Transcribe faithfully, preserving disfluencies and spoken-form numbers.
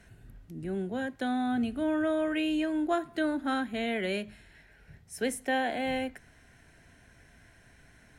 用我当你公罗里用我当哈黑嘞，Swista egg。